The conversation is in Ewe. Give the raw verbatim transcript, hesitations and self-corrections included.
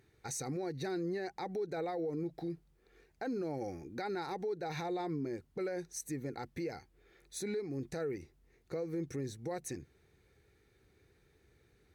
Asamoah Gyan nye abodala wɔnuku. Enɔ Ghana abodaha la me kple Stephen Appiah, Sule Muntari, Kelvin Prince Boateng.